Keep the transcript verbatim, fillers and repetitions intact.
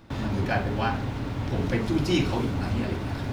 มันคือกลายเป็นว่าผมไปจู้จี้เขาอีกไหมอะไรอย่างเงี้ย